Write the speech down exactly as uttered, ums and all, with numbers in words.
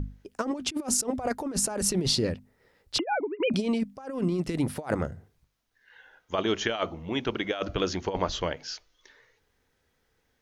a motivação para começar a se mexer. Thiago Meneghini para o Uninter Informa. Valeu, Thiago. Muito obrigado pelas informações.